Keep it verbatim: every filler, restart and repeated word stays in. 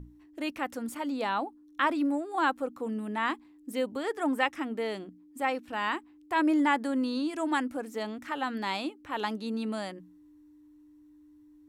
रैखाथुमसालियाव आरिमु मुवाफोरखौ नुना जोबोद रंजाखांदों, जायफ्रा तामिलनाडुनि रमानफोरजों खालामनाय फालांगिनिमोन।